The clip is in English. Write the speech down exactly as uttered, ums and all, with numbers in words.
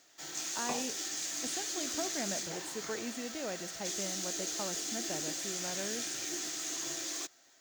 I essentially program it, but it's super easy to do. I just type in what they call a snippet, a few letters,